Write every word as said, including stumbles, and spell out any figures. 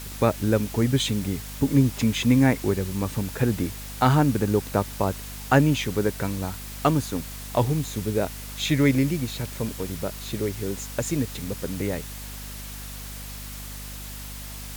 pa lam koibashingi pukning chingshningai oiraba mafam kharadi ahanbada Loktak Path, ani subada Kangla amasung ahum subada Shiroi Lili gi shatfam oriba Shiroi Hills asina chingba panba yai.